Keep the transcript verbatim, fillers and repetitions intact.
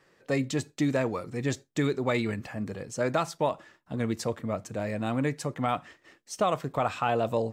They just do their work. They just do it the way you intended it. So that's what I'm going to be talking about today. And I'm going to be talking about, start off with quite a high level